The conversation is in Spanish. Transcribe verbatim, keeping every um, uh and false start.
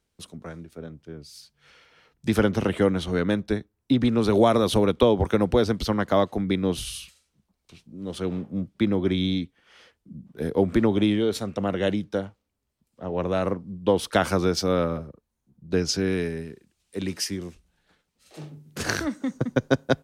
comprar en diferentes, diferentes regiones, obviamente. Y vinos de guarda, sobre todo, porque no puedes empezar una cava con vinos, pues, no sé, un, un Pinot Gris eh, o un Pinot Grillo de Santa Margarita, a guardar dos cajas de, esa, de ese elixir.